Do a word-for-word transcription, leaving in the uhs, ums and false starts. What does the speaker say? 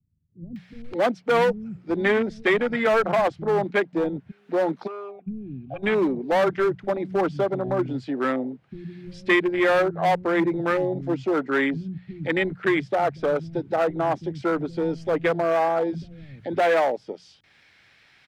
Once built, the new state-of-the-art hospital in Picton will include a new, larger twenty-four seven emergency room, state-of-the-art operating room for surgeries, and increased access to diagnostic services like M R Is and dialysis.